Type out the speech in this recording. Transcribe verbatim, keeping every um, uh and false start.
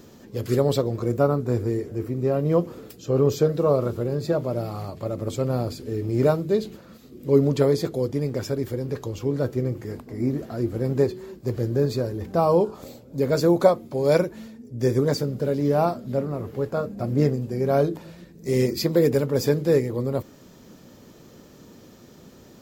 y aspiramos a concretar antes de, de fin de año sobre un centro de referencia para, para personas eh, migrantes. Hoy muchas veces cuando tienen que hacer diferentes consultas tienen que, que ir a diferentes dependencias del Estado, y acá se busca poder desde una centralidad dar una respuesta también integral. Eh, siempre hay que tener presente que cuando una